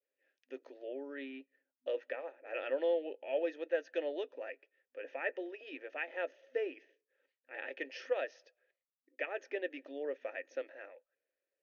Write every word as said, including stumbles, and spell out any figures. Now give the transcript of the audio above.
the glory of God. I don't know always what that's going to look like, but if I believe, if I have faith, I, I can trust God's going to be glorified somehow.